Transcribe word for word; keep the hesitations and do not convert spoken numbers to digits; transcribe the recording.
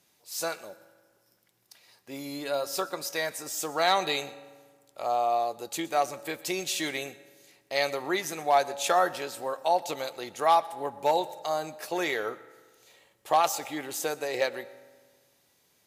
sentinel. The uh, circumstances surrounding uh, the two thousand fifteen shooting and the reason why the charges were ultimately dropped were both unclear. Prosecutors said they had